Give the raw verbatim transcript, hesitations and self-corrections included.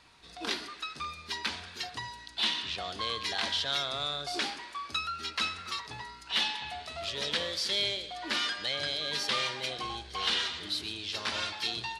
J'en ai de la chance, je le sais, mais c'est mérité, je suis gentil.